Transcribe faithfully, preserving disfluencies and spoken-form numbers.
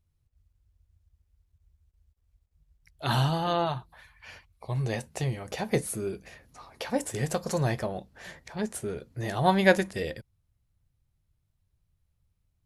ああ、今度やってみよう。キャベツ、キャベツ入れたことないかも。キャベツね、甘みが出て、